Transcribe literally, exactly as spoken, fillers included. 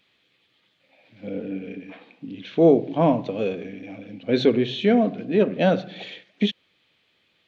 euh, il faut prendre une résolution de dire, bien,